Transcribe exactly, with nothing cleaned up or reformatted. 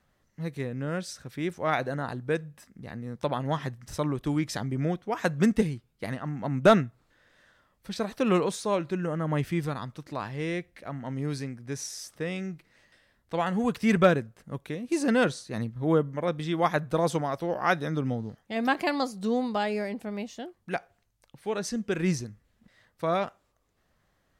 هيك نيرس خفيف وقاعد انا على البد. يعني طبعا واحد صار له تو ويكس عم بيموت، واحد بنتهي يعني ام ام دن. فشرحت له القصه، قلت له انا ماي فيفر عم تطلع هيك ام ام يوزينج ذس ثينج. طبعا هو كتير بارد. اوكي هيز ا نيرس، يعني هو مرات بيجي واحد راسه مقطوع عادي عنده الموضوع. يعني ما كان مصدوم باي يور انفورميشن؟ لا، فور ا سمبل ريزن. ف